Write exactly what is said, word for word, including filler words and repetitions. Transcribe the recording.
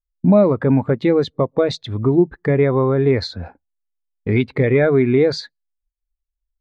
Мало кому хотелось попасть вглубь корявого леса. Ведь корявый лес